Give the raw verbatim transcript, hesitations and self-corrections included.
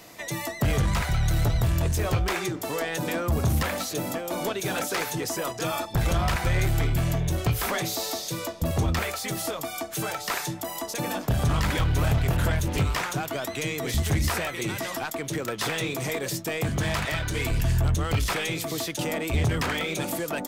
Yeah. They're telling me you brand new and fresh and new. What are you gonna say for yourself, dog? God made me fresh. What makes you so fresh? Check it out. I'm young, black, and crafty. I got game and street savvy. I can peel a Jane, haters stay mad at me. I'm earning change, push a caddy in the rain. I feel like